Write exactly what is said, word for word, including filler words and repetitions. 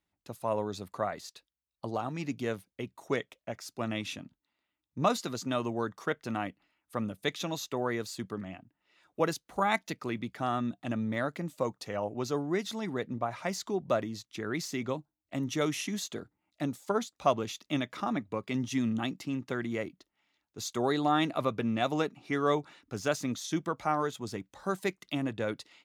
to followers of Christ. Allow me to give a quick explanation. Most of us know the word kryptonite from the fictional story of Superman. What has practically become an American folktale was originally written by high school buddies Jerry Siegel and Joe Shuster and first published in a comic book in June nineteen thirty-eight. The storyline of a benevolent hero possessing superpowers was a perfect antidote